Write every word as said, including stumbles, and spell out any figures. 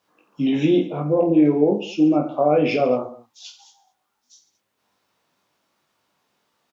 Il vit à Bornéo, Sumatra et Java.